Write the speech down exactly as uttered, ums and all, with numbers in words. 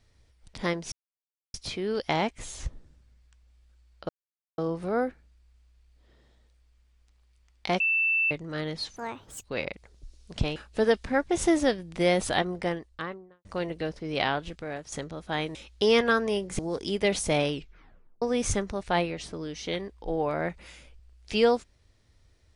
times two x over x squared minus four squared. Okay. For the purposes of this, I'm going I'm not going to go through the algebra of simplifying. And on the exam, we'll either say fully simplify your solution or feel